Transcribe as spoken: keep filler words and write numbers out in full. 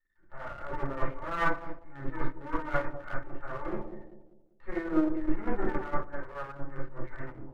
to continue the development of our municipal training.